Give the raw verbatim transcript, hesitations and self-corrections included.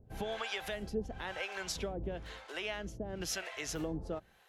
Former Juventus and England striker Liam Sanderson is alongside.